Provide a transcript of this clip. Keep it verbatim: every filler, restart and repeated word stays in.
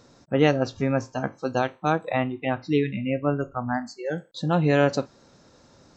But yeah, that's pretty much that for that part, and you can actually even enable the commands here. So now here are some